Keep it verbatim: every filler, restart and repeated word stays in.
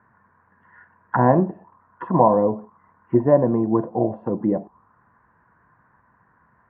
And tomorrow his enemy would also be up.